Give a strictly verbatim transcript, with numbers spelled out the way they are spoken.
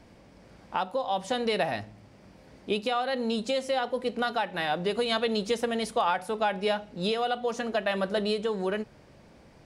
आपको ऑप्शन दे रहा है, ये क्या हो रहा है, नीचे से आपको कितना काटना है। अब देखो यहाँ पे नीचे से मैंने इसको आठ सौ काट दिया, ये वाला पोर्शन कटा है, मतलब ये जो वुडन